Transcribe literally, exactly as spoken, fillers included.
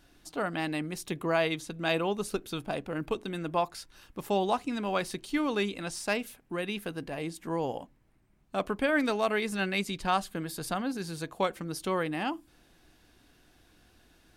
A man named Mister Graves had made all the slips of paper and put them in the box before locking them away securely in a safe ready for the day's draw. Uh, preparing the lottery isn't an easy task for Mister Summers. This is a quote from the story now.